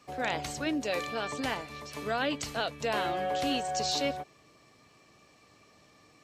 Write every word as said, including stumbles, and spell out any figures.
Press window plus left, right, up, down keys to shift.